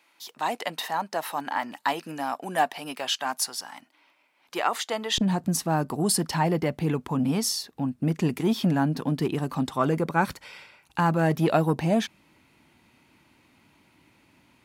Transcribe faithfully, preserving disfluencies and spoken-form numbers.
weit entfernt davon, ein eigener, unabhängiger Staat zu sein. Die Aufständischen hatten zwar große Teile der Peloponnes und Mittelgriechenland unter ihre Kontrolle gebracht, aber die europäischen